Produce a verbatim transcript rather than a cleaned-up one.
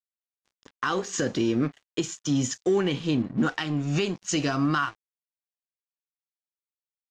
Außerdem ist dies ohnehin nur ein winziger Markt.